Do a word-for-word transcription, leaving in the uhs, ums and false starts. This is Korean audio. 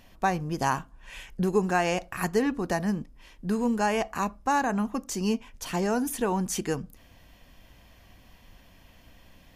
아빠입니다. 누군가의 아들보다는 누군가의 아빠라는 호칭이 자연스러운 지금